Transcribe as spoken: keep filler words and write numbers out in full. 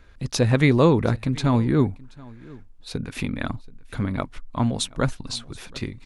"It's a heavy load, I can tell you," said the female, coming up almost breathless with fatigue.